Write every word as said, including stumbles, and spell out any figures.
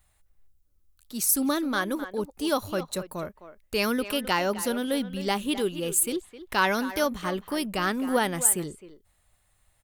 কিছুমান মানুহ অতি অসহ্যকৰ। তেওঁলোকে গায়কজনলৈ বিলাহী দলিয়াইছিল কাৰণ তেওঁ ভালকৈ গান গোৱা নাছিল।